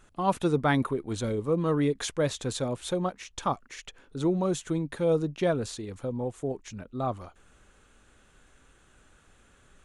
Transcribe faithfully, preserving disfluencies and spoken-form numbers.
After the banquet was over, Marie expressed herself so much touched as almost to incur the jealousy of her more fortunate lover.